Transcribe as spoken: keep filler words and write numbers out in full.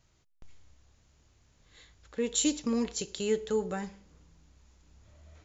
включить мультики ютуба